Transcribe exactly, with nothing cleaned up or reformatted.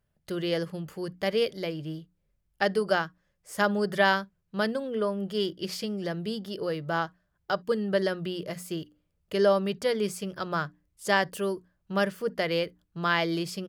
ꯇꯨꯔꯦꯜ ꯍꯨꯝꯐꯨ ꯇꯔꯦꯠ ꯂꯩꯔꯤ, ꯑꯗꯨꯒ ꯁꯃꯨꯗ꯭ꯔ ꯃꯅꯨꯡꯂꯣꯝꯒꯤ ꯏꯁꯤꯡ ꯂꯝꯕꯤꯒꯤ ꯑꯣꯏꯕ ꯑꯄꯨꯟꯕ ꯂꯝꯕꯤ ꯑꯁꯤ ꯀꯤꯂꯣꯃꯤꯇꯔ ꯂꯤꯁꯤꯡ ꯑꯃ ꯆꯥꯇ꯭ꯔꯨꯛ ꯃꯔꯐꯨꯇꯔꯦꯠ ꯃꯥꯏꯜ ꯂꯤꯁꯤꯡ